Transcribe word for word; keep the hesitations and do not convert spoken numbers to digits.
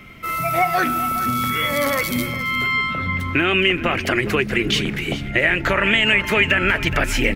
Non mi importano i tuoi principi, e ancor meno i tuoi dannati pazienti.